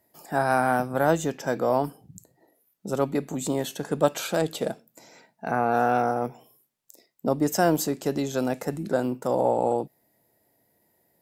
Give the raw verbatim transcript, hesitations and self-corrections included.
A w razie czego zrobię później jeszcze chyba trzecie. A no obiecałem sobie kiedyś, że na Kedilen to